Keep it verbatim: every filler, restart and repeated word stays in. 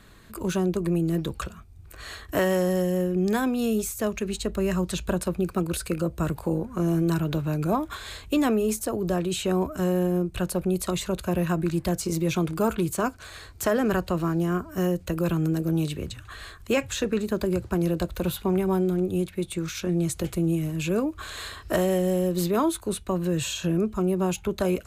Urzędu Gminy Dukla. Na miejsce oczywiście pojechał też pracownik Magórskiego Parku Narodowego i na miejsce udali się pracownicy Ośrodka Rehabilitacji Zwierząt w Gorlicach celem ratowania tego rannego niedźwiedzia. Jak przybyli, to tak jak pani redaktor wspomniała, no niedźwiedź już niestety nie żył. W związku z powyższym, ponieważ tutaj